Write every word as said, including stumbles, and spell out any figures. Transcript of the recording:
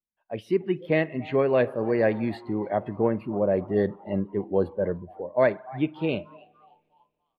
I simply can't enjoy life the way I used to after going through what I did, and it was better before. All right, you can.